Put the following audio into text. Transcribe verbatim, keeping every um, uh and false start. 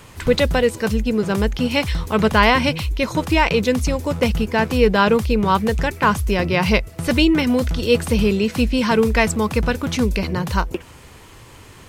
Twitter पर इस कत्ल की मजम्मत की है और बताया है कि खुफिया एजेंसियों को तहकीकाती इदारों की मुआवनत का टास्क दिया गया है। सबीन महमूद की एक सहेली फीफी हारून का इस मौके पर कुछ यूं कहना था।